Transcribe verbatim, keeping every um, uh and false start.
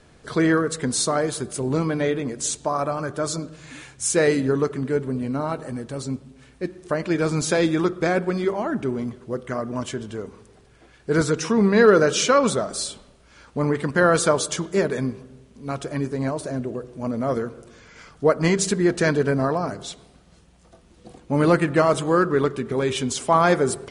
Clear, it's concise, it's illuminating, it's spot on. It doesn't say you're looking good when you're not, and it doesn't, it frankly doesn't say you look bad when you are doing what God wants you to do. It is a true mirror that shows us, when we compare ourselves to it and not to anything else and to one another, what needs to be attended in our lives. When we look at God's Word, we looked at Galatians five as